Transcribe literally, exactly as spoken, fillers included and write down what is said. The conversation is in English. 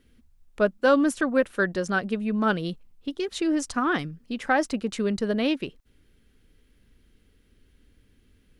But though Mister Whitford does not give you money, he gives you his time. He tries to get you into the Navy.